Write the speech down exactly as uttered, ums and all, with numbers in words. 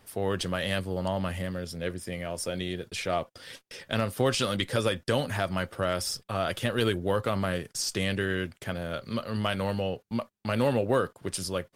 forge and my anvil and all my hammers and everything else I need at the shop. And unfortunately, because I don't have my press, uh, I can't really work on my standard kind of my, my normal my, my normal work, which is like